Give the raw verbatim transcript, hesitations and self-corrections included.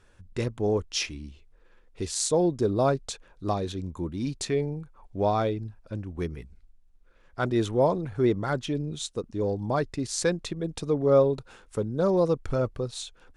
debauchee. His sole delight lies in good eating, wine, and women, and is one who imagines that the Almighty sent him into the world for no other purpose